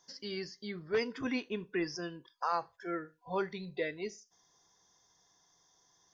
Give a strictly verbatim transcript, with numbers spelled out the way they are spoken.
is eventually imprisoned after holding Dennis.